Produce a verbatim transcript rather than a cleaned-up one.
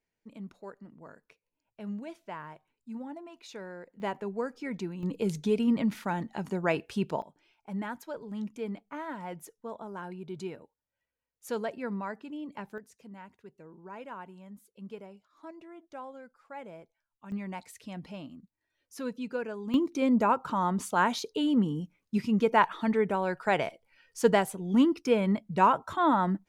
important work. And with that, you want to make sure that the work you're doing is getting in front of the right people. And that's what LinkedIn ads will allow you to do. So let your marketing efforts connect with the right audience and get a one hundred dollars credit on your next campaign. So if you go to linkedin.com slash Amy, you can get that one hundred dollars credit. So that's linkedin.com